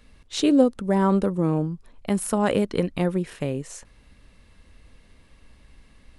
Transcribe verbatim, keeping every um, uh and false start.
She looked round the room and saw it in every face.